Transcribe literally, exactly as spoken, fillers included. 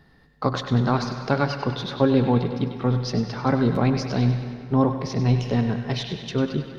kakskümmend aastat tagasi kutsus Hollywoodi tipp-produtsent Harvey Weinstein noorukese näitlejanna Ashley Juddi